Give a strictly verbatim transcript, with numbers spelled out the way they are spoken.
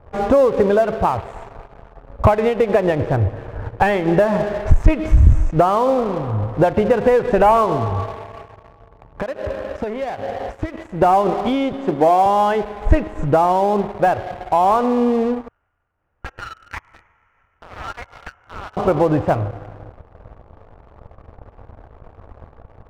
two similar paths, coordinating conjunction, and sits down. The teacher says sit down. Correct? So here sits down. Each boy sits down where? On preposition.